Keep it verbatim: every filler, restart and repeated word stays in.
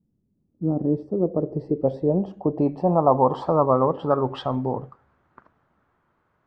La resta de participacions cotitzen a la Borsa de Valors de Luxemburg.